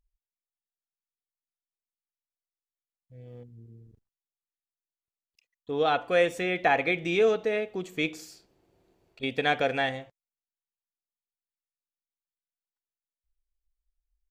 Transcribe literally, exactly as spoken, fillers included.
हम्म, तो आपको ऐसे टारगेट दिए होते हैं कुछ फिक्स कि इतना करना है?